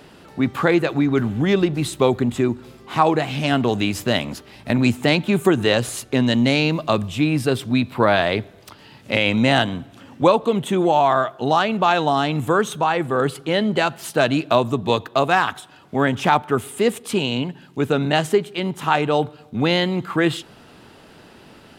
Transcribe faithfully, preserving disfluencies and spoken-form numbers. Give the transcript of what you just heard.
We pray that we would really be spoken to how to handle these things. And we thank you for this. In the name of Jesus, we pray. Amen. Welcome to our line-by-line, verse-by-verse, in-depth study of the book of Acts. We're in chapter fifteen with a message entitled, When Christians...